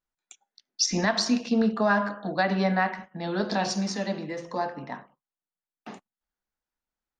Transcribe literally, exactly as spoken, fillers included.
Sinapsi kimikoak ugarienak neurotransmisore bidezkoak dira.